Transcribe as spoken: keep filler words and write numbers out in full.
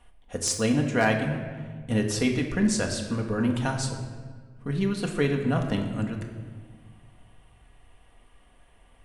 had slain a dragon and had saved a princess from a burning castle, for he was afraid of nothing under the